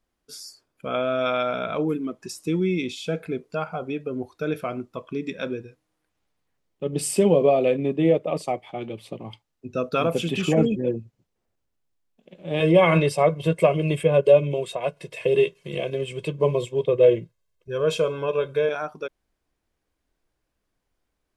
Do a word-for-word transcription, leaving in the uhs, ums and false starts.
فأول ما بتستوي الشكل بتاعها بيبقى مختلف عن التقليدي أبدا. طب السوا بقى، لان ديت اصعب حاجة بصراحة. انت ما انت بتعرفش بتشويها تشوي؟ ازاي؟ آه، يعني ساعات بتطلع مني فيها دم وساعات تتحرق، يعني مش بتبقى مظبوطة دايما. يا باشا المرة الجاية هاخدك